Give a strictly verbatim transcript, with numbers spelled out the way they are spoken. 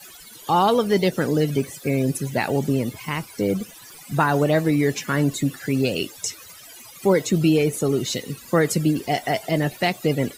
all of the different lived experiences that will be impacted by whatever you're trying to create for it to be a solution, for it to be a, a, an effective and